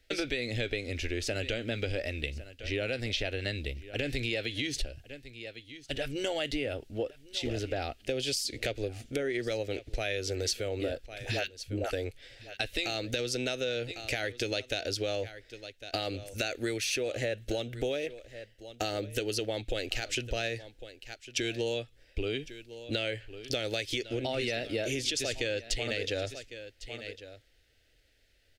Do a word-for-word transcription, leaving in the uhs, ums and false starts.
I remember being her being introduced, and I don't remember her ending. She, I don't think she had an ending. I don't think he ever used her. I don't think he ever used her. I have no idea what she was about. There was just a couple of very irrelevant players in this film that had nothing. I think um, there was another character like that as well. Um, that real short-haired blonde boy um, that was at one point captured by Jude Law. Blue? No, no, like he. Oh yeah, yeah. He's just like a teenager.